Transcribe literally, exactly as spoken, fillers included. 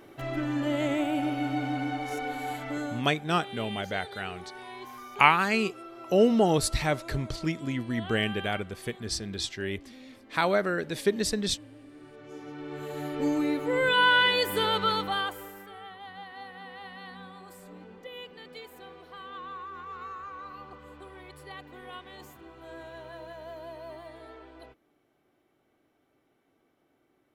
might not know my background. I almost have completely rebranded out of the fitness industry. However, the fitness industry... We rise above ourselves with dignity somehow, reach that promised land.